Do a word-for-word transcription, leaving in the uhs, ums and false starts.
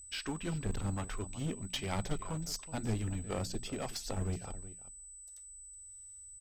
Studium der Dramaturgie und Theaterkunst an der University of Surrey ab.